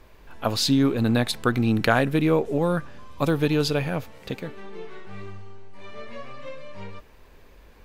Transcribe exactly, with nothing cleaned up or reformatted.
I will see you in the next Brigandine Guide video or other videos that I have. Take care.